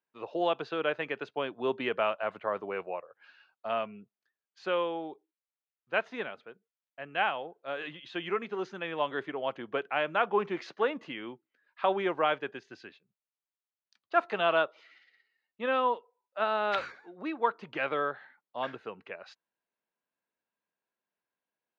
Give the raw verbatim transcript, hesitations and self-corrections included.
the whole episode, I think, at this point, will be about Avatar: The Way of Water. Um, so that's the announcement. And now, uh, you, so you don't need to listen any longer if you don't want to, but I am now going to explain to you how we arrived at this decision. Jeff Cannata, you know, uh, we worked together on the Filmcast.